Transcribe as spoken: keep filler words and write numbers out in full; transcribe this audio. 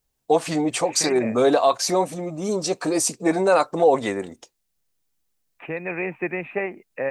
O filmi çok severim. Şeyle Böyle aksiyon filmi deyince klasiklerinden aklıma o gelir ilk. Keanu Reeves dediğin şey